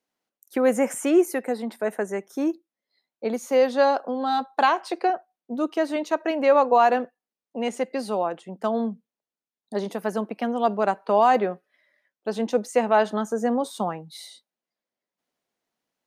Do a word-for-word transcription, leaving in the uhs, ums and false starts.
que o exercício que a gente vai fazer aqui, ele seja uma prática do que a gente aprendeu agora nesse episódio. Então, a gente vai fazer um pequeno laboratório para a gente observar as nossas emoções.